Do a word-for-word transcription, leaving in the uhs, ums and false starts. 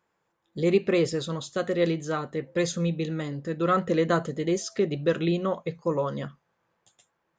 Le riprese sono state realizzate presumibilmente durante le date tedesche di Berlino e Colonia.